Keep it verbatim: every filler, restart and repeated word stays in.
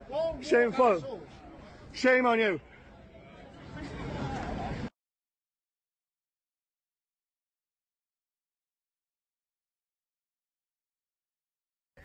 Shameful. Shame on you.